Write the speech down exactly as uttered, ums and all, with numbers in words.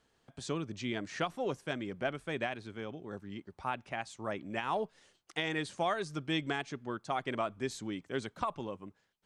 episode of the G M Shuffle with Femi Abebefe. That is available wherever you get your podcasts right now. And as far as the big matchup we're talking about this week, there's a couple of them.